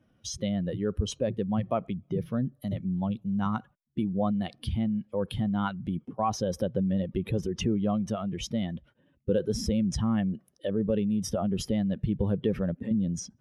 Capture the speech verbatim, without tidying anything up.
understand that your perspective might be different, and it might not be one that can or cannot be processed at the minute because they're too young to understand. But at the same time, everybody needs to understand that people have different opinions,